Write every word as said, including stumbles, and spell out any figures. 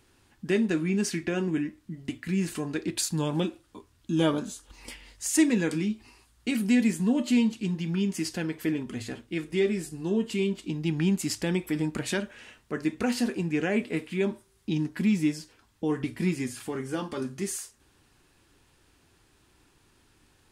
then the venous return will decrease from the, its normal levels. Similarly, if there is no change in the mean systemic filling pressure, if there is no change in the mean systemic filling pressure, but the pressure in the right atrium increases or decreases, for example, this